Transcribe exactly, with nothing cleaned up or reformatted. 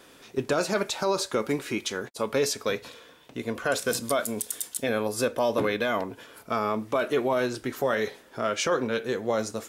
It does have a telescoping feature, so basically you can press this button and it'll zip all the way down. Um, but it was, before I uh, shortened it, it was the